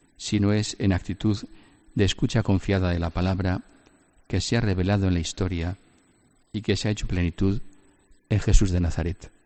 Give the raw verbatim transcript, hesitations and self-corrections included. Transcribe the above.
sino es en actitud de escucha confiada de la palabra que se ha revelado en la historia y que se ha hecho plenitud en Jesús de Nazaret.